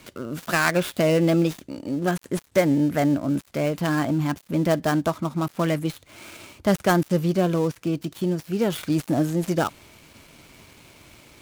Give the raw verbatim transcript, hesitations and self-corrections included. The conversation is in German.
Frage stellen, nämlich was ist denn, wenn uns Delta im Herbst, Winter dann doch nochmal voll erwischt, das Ganze wieder losgeht, die Kinos wieder schließen, also sind Sie da